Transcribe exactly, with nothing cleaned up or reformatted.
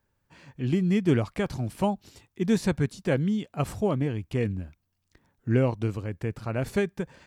l'aîné de leurs quatre enfants et de sa petite amie afro-américaine. L'heure devrait être à la fête,